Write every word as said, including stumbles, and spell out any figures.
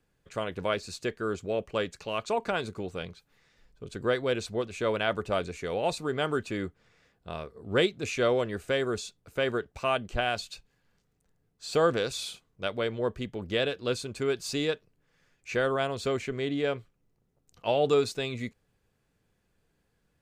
electronic devices, stickers, wall plates, clocks, all kinds of cool things. So it's a great way to support the show and advertise the show. Also remember to uh, rate the show on your favorite, favorite podcast service. That way more people get it, listen to it, see it, share it around on social media. All those things you